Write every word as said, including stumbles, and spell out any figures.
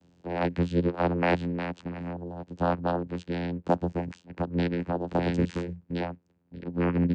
Because you I'd imagine that's going to have a lot to talk about with this game. A couple things, a couple, maybe a couple penalties for, yeah. We're going to be